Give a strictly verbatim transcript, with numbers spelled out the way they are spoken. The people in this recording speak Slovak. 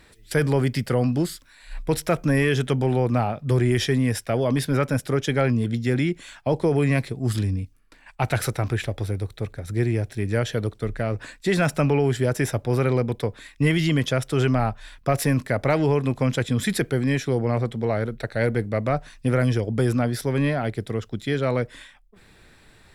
cedlovitý trombus. Podstatné je, že to bolo na doriešenie stavu a my sme za ten strojček ale nevideli a okolo boli nejaké uzliny. A tak sa tam prišla pozrieť doktorka z geriatrie, ďalšia doktorka. Tiež nás tam bolo už viacej sa pozrieť, lebo to nevidíme často, že má pacientka pravú hornú končatinu, síce pevnejšiu, lebo naozaj to bola taká airbag baba, nevrajím, že obézna vyslovene, aj keď trošku tiež, ale